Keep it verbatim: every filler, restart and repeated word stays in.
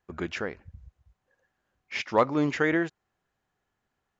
a good trade. Struggling traders,